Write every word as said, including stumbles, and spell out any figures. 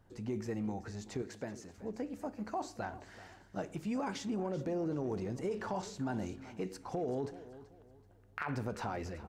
to gigs anymore because it's too expensive. Well, take your fucking costs down. Like, if you actually want to build an audience, it costs money. It's called advertising.